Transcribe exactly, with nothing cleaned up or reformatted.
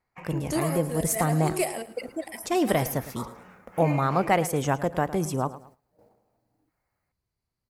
când erai de vârsta mea. Ce ai vrea să fii? O mamă care se joacă toată ziua